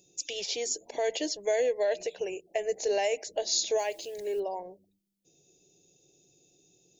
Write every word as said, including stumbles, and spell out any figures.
species perches very vertically and its legs are strikingly long.